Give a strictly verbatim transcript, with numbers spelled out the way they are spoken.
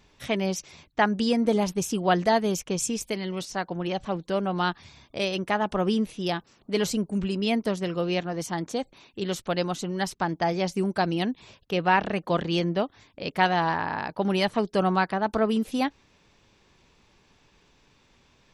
también de las desigualdades que existen en nuestra comunidad autónoma, eh, en cada provincia, de los incumplimientos del gobierno de Sánchez, y los ponemos en unas pantallas de un camión que va recorriendo eh, cada comunidad autónoma, cada provincia.